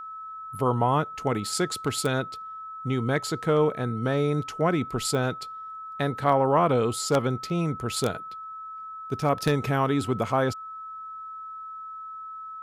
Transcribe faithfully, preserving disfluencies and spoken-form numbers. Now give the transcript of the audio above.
Vermont twenty-six percent, New Mexico and Maine twenty percent, and Colorado seventeen percent. The top ten counties with the highest